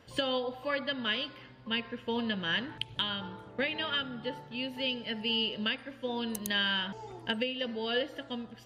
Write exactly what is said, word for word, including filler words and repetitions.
So for the mic, microphone naman, um, right now I'm just using the microphone na available sa,